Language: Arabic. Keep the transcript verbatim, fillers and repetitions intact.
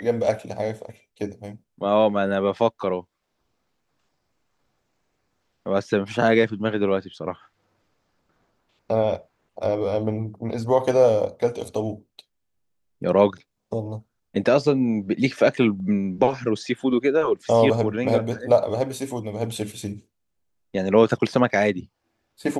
جنب اكل، حاجه في اكل كده، فاهم؟ ما هو ما انا بفكر اهو، بس مفيش حاجه جايه في دماغي دلوقتي بصراحه. انا أنا من من اسبوع كده اكلت اخطبوط. يا راجل، والله. انت اصلا ب- ليك في اكل البحر والسي فود وكده اه والفسيخ بحب والرنجه بحب والحاجات دي؟ لا بحب السي فود، ما بحبش الفسيخ. يعني لو تاكل سمك عادي؟